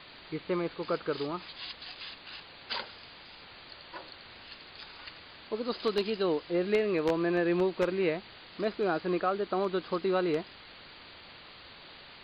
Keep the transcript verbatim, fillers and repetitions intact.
इससे मैं इसको कट कर दूंगा। ओके दोस्तों, देखिए जो एयर लेयरिंग है वो मैंने रिमूव कर ली है। मैं इसको यहाँ से निकाल देता हूँ, जो छोटी वाली है